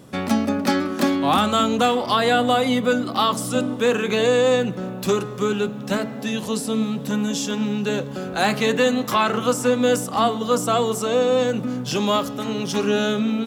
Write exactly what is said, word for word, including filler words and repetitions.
Anаңдау аялай біл, ақ сүт берген, төрт бөліп тәтті ұйқысын түн ішінде. Әкеден қарғыс емес алғыс алсын, жұмақтың жүрім